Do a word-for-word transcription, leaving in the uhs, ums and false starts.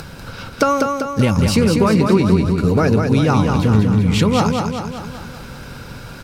当两性的关系都已经格外的不一样了，就是女生啊